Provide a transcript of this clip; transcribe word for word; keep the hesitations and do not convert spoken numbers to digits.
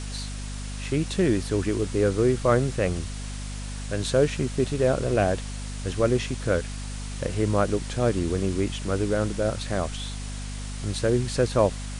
She too thought it would be a very fine thing, and so she fitted out the lad as well as she could, that he might look tidy when he reached Mother Roundabout's house, and so he set off